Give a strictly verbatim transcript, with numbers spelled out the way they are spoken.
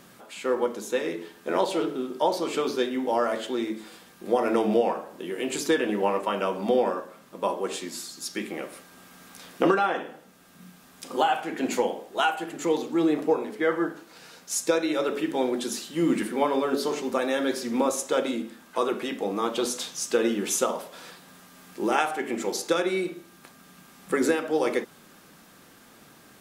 not sure what to say. And it also, also shows that you are actually want to know more, that you're interested and you want to find out more about what she's speaking of. Number nine, laughter control. Laughter control is really important. If you ever study other people, and which is huge, if you want to learn social dynamics, you must study other people, not just study yourself. Laughter control. Study, for example, like a